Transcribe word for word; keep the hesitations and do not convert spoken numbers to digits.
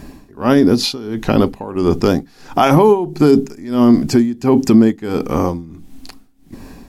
right? That's uh, kind of part of the thing. I hope that, you know, to, you hope to make a, um,